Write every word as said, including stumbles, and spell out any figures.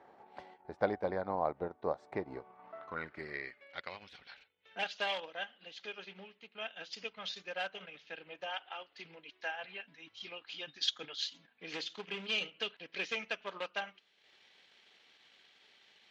está el italiano Alberto Ascherio, con el que acabamos de hablar. Hasta ahora, la esclerosis múltiple ha sido considerada una enfermedad autoinmunitaria de etiología desconocida. El descubrimiento representa, por lo tanto,